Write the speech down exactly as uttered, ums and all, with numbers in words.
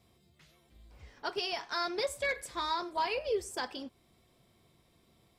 Okay, um, Mister Tom, why are you sucking?